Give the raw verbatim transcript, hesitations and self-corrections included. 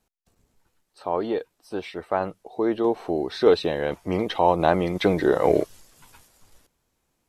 曹烨，字世蕃，徽州府歙县人，明朝南明政治人物。